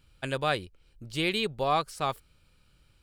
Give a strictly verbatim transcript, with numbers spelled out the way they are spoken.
अनभाई, जेह्‌ड़ी box office